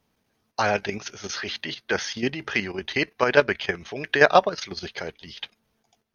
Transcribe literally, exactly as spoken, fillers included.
Allerdings ist es richtig, dass hier die Priorität bei der Bekämpfung der Arbeitslosigkeit liegt.